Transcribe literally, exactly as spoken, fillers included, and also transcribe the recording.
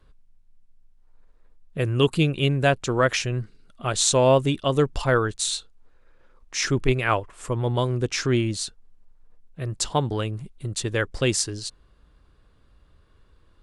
And looking in that direction, I saw the other pirates trooping out from among the trees and tumbling into their places.